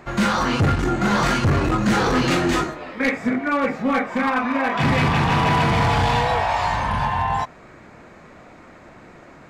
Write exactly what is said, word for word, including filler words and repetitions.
Make some noise one time, let's